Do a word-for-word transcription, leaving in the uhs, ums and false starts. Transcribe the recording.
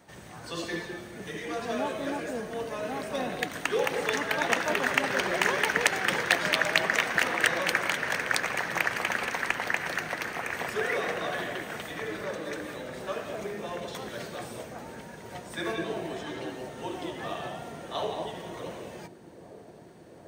そしてエリマチャーのサポーターの皆さん、ようこそ。それではまずエリマチャーのスターティングメンバーを紹介します。背番号ごじゅうご、ゴールキーパー青木